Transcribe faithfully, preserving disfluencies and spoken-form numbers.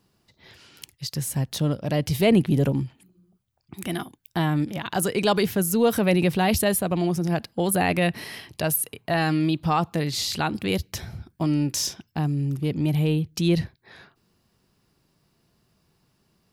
ist das halt schon relativ wenig wiederum. Genau. Ähm, ja, also ich glaube, ich versuche weniger Fleisch zu essen, aber man muss halt auch sagen, dass ähm, mein Vater ist Landwirt und ähm, wir, wir haben Tiere.